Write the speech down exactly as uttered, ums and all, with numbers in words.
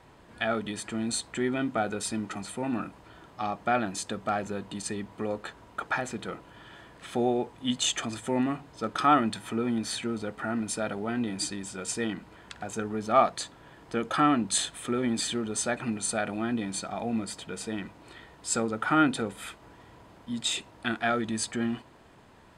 L E D strings driven by the same transformer are balanced by the D C block capacitor. For each transformer, the current flowing through the primary side windings is the same. As a result, the current flowing through the secondary side windings are almost the same. So the current of each an L E D string